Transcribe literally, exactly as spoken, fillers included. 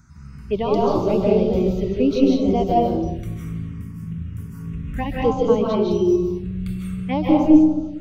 It also regulates the secretion of sebum. Practice hygiene. Exercise.